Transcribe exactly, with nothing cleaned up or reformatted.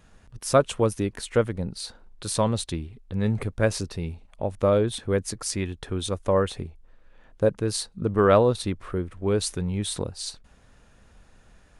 But such was the extravagance, dishonesty, and incapacity of those who had succeeded to his authority, that this liberality proved worse than useless.